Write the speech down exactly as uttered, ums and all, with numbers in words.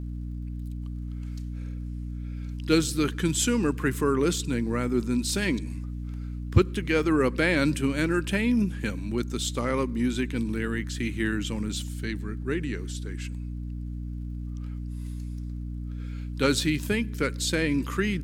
Does the consumer prefer listening rather than sing? Put together a band to entertain him with the style of music and lyrics he hears on his favorite radio station. Does he think that saying creeds